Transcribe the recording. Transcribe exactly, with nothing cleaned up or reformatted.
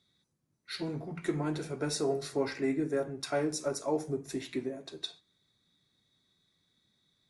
Schon gut gemeinte Verbesserungsvorschläge werden teils als aufmüpfig gewertet.